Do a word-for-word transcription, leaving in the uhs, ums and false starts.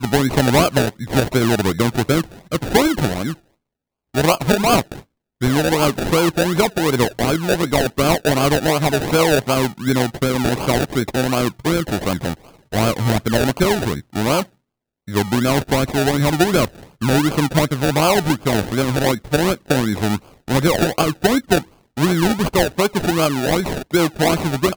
to bring some of that back just a little bit, don't you think? At the same time, what about home out? Being able to, like, show things up a little bit. I've never golfed out, and I don't know how to sell if I, you know, play myself if one of my friends or something. Well, it happened on occasion, you know? You'll be now trying to learn how to do that. Maybe some practical biology stuff. We're going to have, like, plant things, and, like, I think that we need to start focusing on life skill classes again.